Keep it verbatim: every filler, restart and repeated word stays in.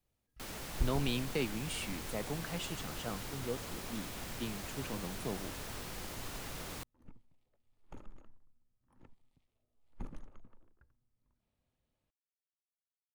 农民被允许在公开市场上分有土地，并出售农作物。